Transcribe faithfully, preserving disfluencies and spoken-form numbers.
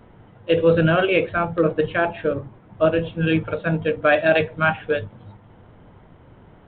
It was an early example of the chat show, originally presented by Eric Maschwitz.